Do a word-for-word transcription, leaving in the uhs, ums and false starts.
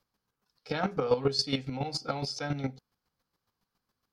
Campbell received Most Outstanding Player.